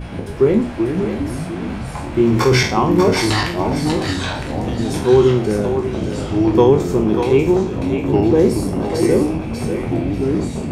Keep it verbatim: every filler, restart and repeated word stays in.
Brain being pushed downwards, just holding the bolts from the cable in place, like so.